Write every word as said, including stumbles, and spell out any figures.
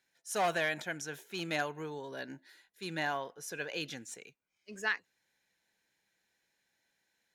saw there in terms of female rule and female sort of agency. Exactly.